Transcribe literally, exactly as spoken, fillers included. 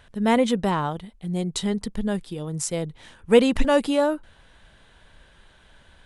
The manager bowed and then turned to Pinocchio and said, "Ready, Pinocchio?"